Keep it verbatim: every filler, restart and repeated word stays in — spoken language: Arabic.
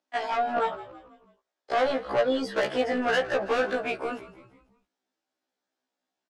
طيب كويس، واكيد المرتب برضه بيكون